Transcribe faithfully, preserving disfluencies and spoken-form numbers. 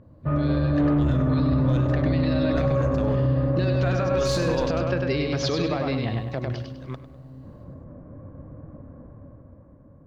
كمل. لا لا كمل. لا انت عايز بس تردد ايه بس قول لي بعدين يعني كمل.